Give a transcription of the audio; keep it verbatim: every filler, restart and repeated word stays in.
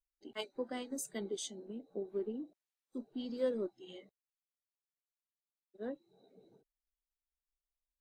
hypogynous condition में ovary superior होती है, अगर